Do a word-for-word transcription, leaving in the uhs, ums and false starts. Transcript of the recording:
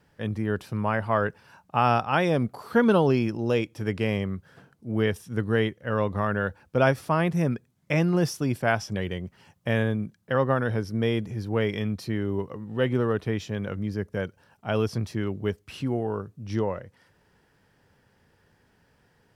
and dear to my heart. Uh, I am criminally late to the game with the great Errol Garner, but I find him endlessly fascinating. And Errol Garner has made his way into a regular rotation of music that I listen to with pure joy.